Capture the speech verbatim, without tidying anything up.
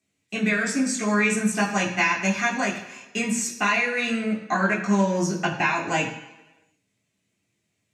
embarrassing stories and stuff like that. They had like inspiring articles about like